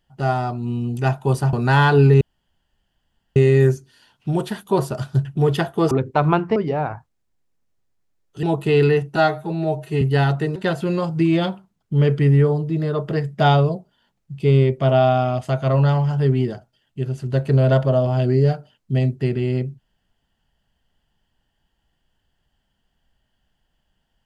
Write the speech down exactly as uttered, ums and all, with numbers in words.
am, las cosas tonales, muchas cosas, muchas cosas. Lo estás manteniendo ya. Como que él está como que ya tenía que hace unos días me pidió un dinero prestado que para sacar unas hojas de vida. Y resulta que no era para hojas de vida. Me enteré